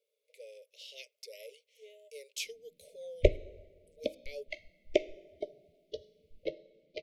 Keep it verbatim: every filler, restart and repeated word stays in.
a hot day yeah. and to record without